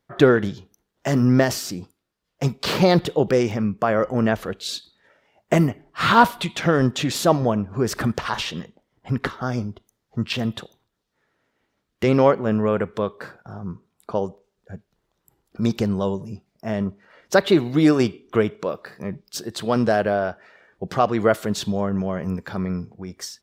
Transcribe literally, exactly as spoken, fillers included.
dirty and messy and can't obey him by our own efforts and have to turn to someone who is compassionate and kind and gentle. Dane Ortlund wrote a book um, called uh, Meek and Lowly, and it's actually a really great book. It's, it's one that uh, we'll probably reference more and more in the coming weeks.